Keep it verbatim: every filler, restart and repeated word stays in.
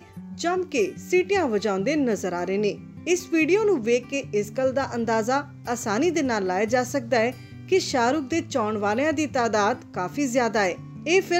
जम के सीटियां वजाउंदे नजर आ रहे ने। इस वीडियो नूं वेख के इस गल दा अंदाजा आसानी दे नाल लाया जा सकदा है कि शाहरुख दे चाहण वालियां दी तादाद काफी ज्यादा है। ਇਹ